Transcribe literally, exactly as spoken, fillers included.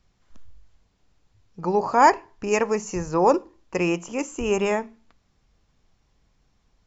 глухарь первый сезон третья серия